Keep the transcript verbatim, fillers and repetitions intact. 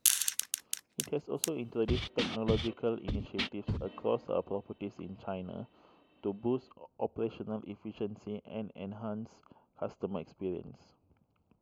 It has also introduced technological initiatives across our properties in China to boost operational efficiency and enhance customer experience.